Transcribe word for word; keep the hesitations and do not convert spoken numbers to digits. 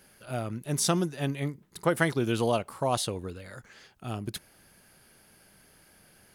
Um, and some of, and, and quite frankly, there's a lot of crossover there um, between